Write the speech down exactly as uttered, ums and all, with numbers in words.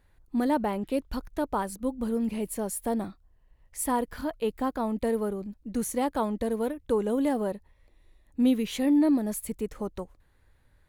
मला बँकेत फक्त पासबुक भरून घ्यायचं असताना सारखं एका काउंटरवरून दुसऱ्या काउंटरवर टोलवल्यावर मी विषण्ण मनस्थितीत होतो.